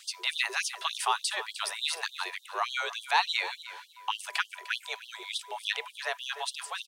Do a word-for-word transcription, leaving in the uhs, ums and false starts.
distributing dividends, that's completely fine too, because they're using that money to grow the value of the company, making it more useful, more valuable, because they're buying more stuff with it.